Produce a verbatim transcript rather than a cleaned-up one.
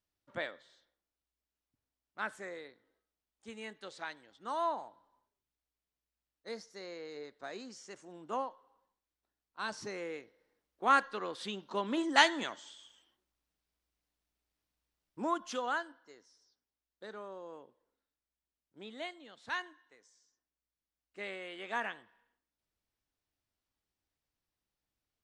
europeos hace quinientos años. No, este país se fundó hace cuatro o cinco mil años, mucho antes, pero milenios antes que llegaran